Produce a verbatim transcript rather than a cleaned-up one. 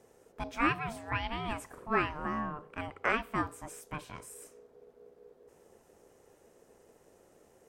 The driver's rating is quite low, and I felt suspicious.